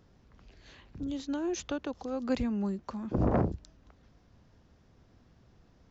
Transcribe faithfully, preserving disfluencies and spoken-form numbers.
не знаю что такое горемыка